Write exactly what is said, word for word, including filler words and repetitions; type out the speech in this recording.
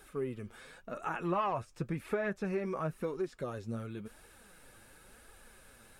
freedom. Uh, at last, to be fair to him, I thought this guy's no liberty.